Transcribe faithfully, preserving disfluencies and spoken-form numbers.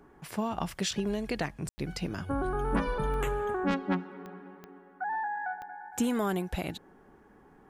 voraufgeschriebenen Gedanken zu dem Thema. Die Morning Page.